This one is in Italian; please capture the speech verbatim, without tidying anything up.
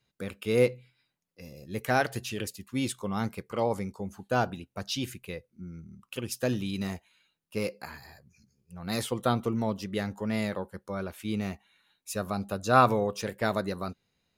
perché eh, le carte ci restituiscono anche prove inconfutabili, pacifiche, mh, cristalline, che eh, non è soltanto il Moggi bianco-nero che poi alla fine si avvantaggiava o cercava di avvantaggiare